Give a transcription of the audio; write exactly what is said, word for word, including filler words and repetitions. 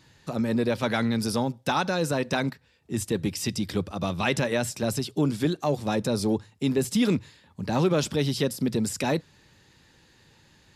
Am Ende der vergangenen Saison. Dardai sei Dank ist der Big City Club aber weiter erstklassig und will auch weiter so investieren. Und darüber spreche ich jetzt mit dem Sky